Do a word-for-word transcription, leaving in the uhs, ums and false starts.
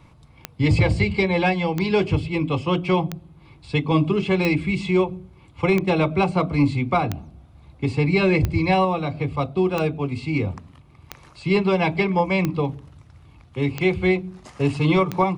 Y es así que en el año mil ochocientos ocho se construye el edificio frente a la plaza principal, que sería destinado a la jefatura de policía, siendo en aquel momento el jefe el señor Juan